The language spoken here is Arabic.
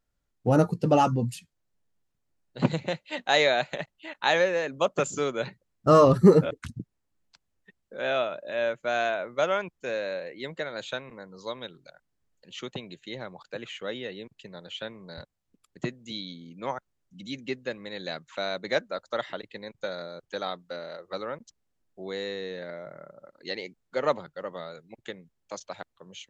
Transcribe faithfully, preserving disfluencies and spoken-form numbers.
وانا كنت بلعب ببجي. ايوه. عارف البطه السوداء. اه. اه فالورانت يمكن علشان نظام ال- الشوتينج فيها مختلف شوية، يمكن علشان بتدي نوع جديد جدا من اللعب. فبجد اقترح عليك ان انت تلعب فالورانت، و يعني جربها جربها، ممكن تستحق، مش